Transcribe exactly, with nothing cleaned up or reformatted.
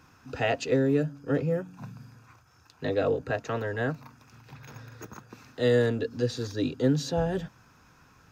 patch area right here. And I got a little patch on there now. And this is the inside.